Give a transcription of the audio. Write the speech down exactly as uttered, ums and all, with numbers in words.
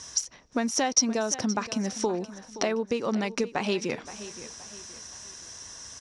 When certain girls come back in the fall, they will be on their good behaviour.